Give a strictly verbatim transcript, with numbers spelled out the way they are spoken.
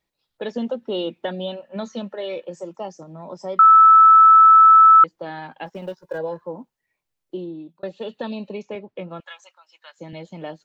pero siento que también no siempre es el caso, ¿no? O sea, está haciendo su trabajo y pues es también triste encontrarse con situaciones en las